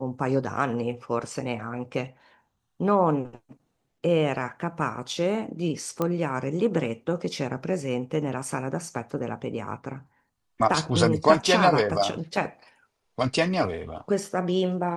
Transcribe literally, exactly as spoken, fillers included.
un paio d'anni, forse neanche, non era capace di sfogliare il libretto che c'era presente nella sala d'aspetto della pediatra. Ma Ta- scusami, mm, quanti anni tacciava, aveva? taccia- cioè, Quanti anni aveva? questa bimba